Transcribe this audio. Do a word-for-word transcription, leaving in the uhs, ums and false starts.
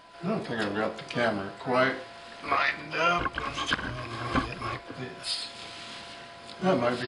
I don't think I've got the camera quite lined up. I'm just going to get like this. That might be